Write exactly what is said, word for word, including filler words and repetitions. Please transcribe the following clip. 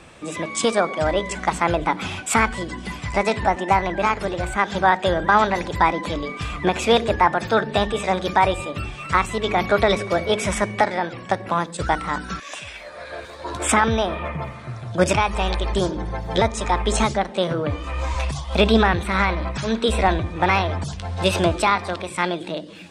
जिसमें छह चौके और एक छक्का शामिल था। साथ ही रजत पाटीदार ने विराट कोहली का साथ निभाते हुए बावन रन की पारी खेली। मैक्सवेल के ताबड़तोड़ तैंतीस रन की पारी से आरसीबी का टोटल स्कोर एक सौ सत्तर रन तक पहुंच चुका था। सामने गुजरात जायंट की टीम लक्ष्य का पीछा करते हुए रिद्धिमान साहा ने उनतीस रन बनाए, जिसमें चार चौके शामिल थे।